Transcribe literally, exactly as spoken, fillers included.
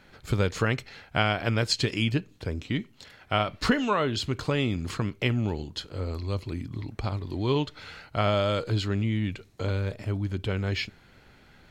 for that, Frank. Uh, and that's to eat it. Thank you. Uh, Primrose McLean from Emerald, a lovely little part of the world, uh, has renewed uh, with a donation